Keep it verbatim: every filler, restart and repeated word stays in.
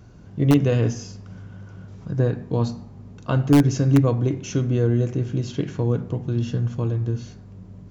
unit that has that was until recently public should be a relatively straightforward proposition for lenders